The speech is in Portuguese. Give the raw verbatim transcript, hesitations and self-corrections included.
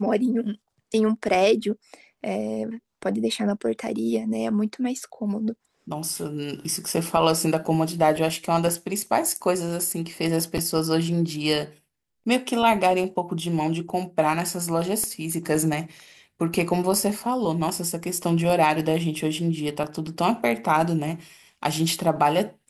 mora em um, em um prédio, é, pode deixar na portaria, né? É muito mais cômodo. Nossa, isso que você falou assim da comodidade, eu acho que é uma das principais coisas assim que fez as pessoas hoje em dia meio que largarem um pouco de mão de comprar nessas lojas físicas, né? Porque como você falou, nossa, essa questão de horário da gente hoje em dia tá tudo tão apertado, né? A gente trabalha